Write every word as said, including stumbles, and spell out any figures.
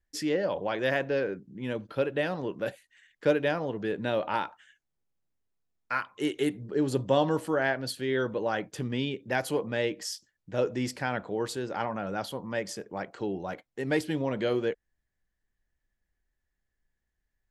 C L. Like they had to, you know, cut it down a little bit, cut it down a little bit. No, I, I, it, it, it was a bummer for atmosphere, but like, to me, that's what makes the, these kind of courses. I don't know. That's what makes it like cool. Like it makes me want to go there.